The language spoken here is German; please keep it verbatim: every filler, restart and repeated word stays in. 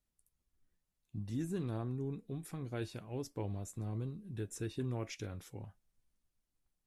Diese nahm nun umfangreiche Ausbaumaßnahmen der Zeche Nordstern vor.